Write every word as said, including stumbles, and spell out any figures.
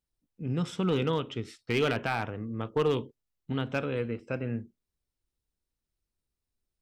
no solo de noches, te digo a la tarde. Me acuerdo una tarde de estar en,